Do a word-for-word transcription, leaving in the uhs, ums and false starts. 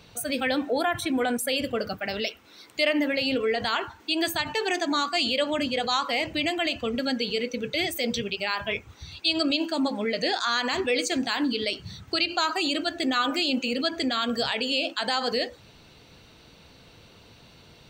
வசதிகளும் ஊராட்சி மூலம் செய்து கொடுக்கப்படவில்லை. திறந்த வெளியில் உள்ளதால் இங்கு சட்டவிரோதமாக இரவோடு இரவாக பிணங்களை கொண்டு வந்து எரித்துவிட்டு சென்று விடுகிறார்கள். இங்கு மின்கம்பம் உள்ளது, ஆனால் வெளிச்சம்தான் இல்லை. குறிப்பாக இருபத்தி நான்கு இன்ட்டு இருபத்தி நான்கு அடியே, அதாவது